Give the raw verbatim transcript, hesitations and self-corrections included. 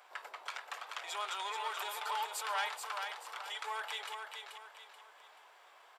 These ones are a little more difficult. It's alright. Keep working, working, working.